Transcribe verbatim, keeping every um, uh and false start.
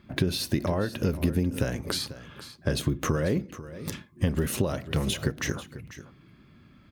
Practice the art of giving thanks as we pray and reflect on Scripture.